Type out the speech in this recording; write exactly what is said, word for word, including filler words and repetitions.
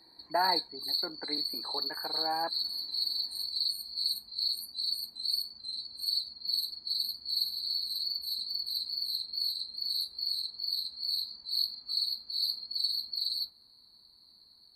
ได้สินักดนตรีสี่คนนะครับ